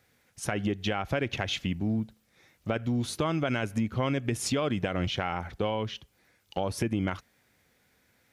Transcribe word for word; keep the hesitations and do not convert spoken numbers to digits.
سید جعفر کشفی بود و دوستان و نزدیکان بسیاری در آن شهر داشت، قاصدی مخ...